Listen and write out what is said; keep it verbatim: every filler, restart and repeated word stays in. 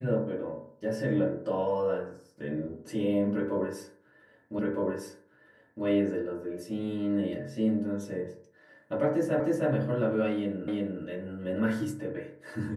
No, pero ya hacerlo en todas, en siempre, pobres, muy pobres güeyes de los del cine y así, entonces, aparte esa, aparte esa mejor la veo ahí en, ahí en, en, en Magis T V.